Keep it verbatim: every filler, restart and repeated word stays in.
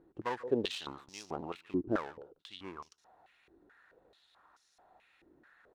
To both conditions, Newman was compelled to yield.